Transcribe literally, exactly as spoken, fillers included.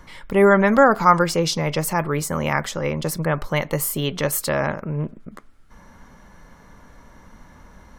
But I remember a conversation I just had recently, actually, and just I'm going to plant this seed just to